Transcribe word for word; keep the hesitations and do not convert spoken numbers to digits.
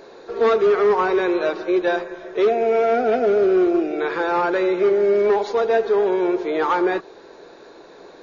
يطلع على الأفئدة إنها عليهم مؤصدة في عمد